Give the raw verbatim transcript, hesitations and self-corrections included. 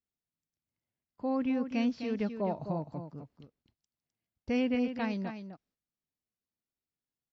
交流研修旅行報告定例会の